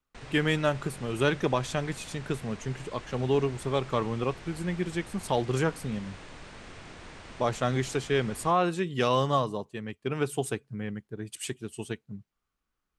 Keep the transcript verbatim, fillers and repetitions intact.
Yemeğinden kısma. Özellikle başlangıç için kısma. Çünkü akşama doğru bu sefer karbonhidrat krizine gireceksin. Saldıracaksın yemeği. Başlangıçta şey yeme. Sadece yağını azalt yemeklerin ve sos ekleme yemeklere. Hiçbir şekilde sos ekleme.